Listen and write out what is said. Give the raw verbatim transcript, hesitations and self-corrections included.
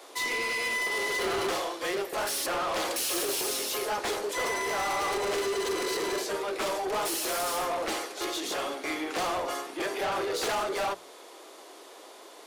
幸福着，没有烦恼，除了呼吸，其他不重要。现在什么都忘掉，其实像羽毛，越飘越逍遥。